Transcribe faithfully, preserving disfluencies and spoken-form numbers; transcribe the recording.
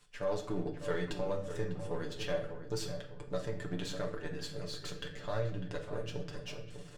Charles Gould, very tall and thin before his chair, listened, but nothing could be discovered in his face except a kind and deferential attention.